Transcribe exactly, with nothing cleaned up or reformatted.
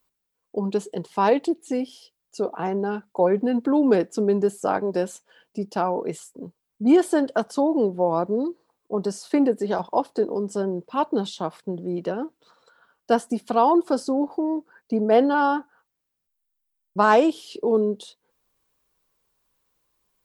Und es entfaltet sich zu einer goldenen Blume, zumindest sagen das die Taoisten. Wir sind erzogen worden, und es findet sich auch oft in unseren Partnerschaften wieder, dass die Frauen versuchen, die Männer weich und